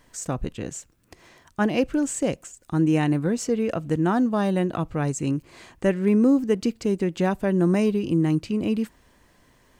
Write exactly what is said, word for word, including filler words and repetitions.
stoppages. On April sixth, on the anniversary of the nonviolent uprising that removed the dictator Jafar Numeri in nineteen eighty-four,